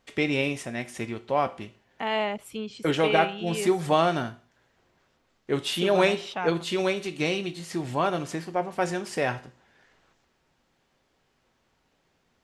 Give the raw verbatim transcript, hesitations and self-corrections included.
experiência, né, que seria o top, É, sim, eu X P, jogar com isso. Sylvana. Eu tinha um, Silvana é end, eu chato. tinha um endgame de Sylvana, não sei se eu tava fazendo certo.